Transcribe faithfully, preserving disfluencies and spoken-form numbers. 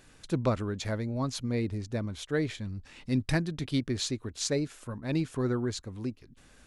Mister Butteridge, having once made his demonstration, intended to keep his secret safe from any further risk of leakage.